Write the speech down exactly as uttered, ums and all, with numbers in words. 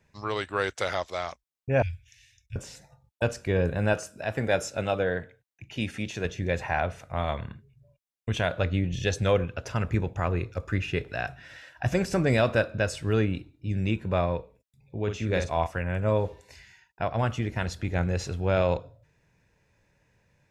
really great to have that. Yeah, that's that's good, and that's I think that's another key feature that you guys have, um, which I like you just noted. A ton of people probably appreciate that. I think something else that that's really unique about what, what you guys offer, and I know I, I want you to kind of speak on this as well.